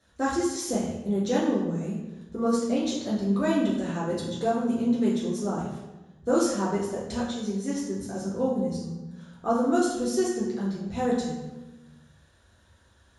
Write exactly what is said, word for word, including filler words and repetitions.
That is to say, in a general way, the most ancient and ingrained of the habits which govern the individual's life, those habits that touch his existence as an organism, are the most persistent and imperative.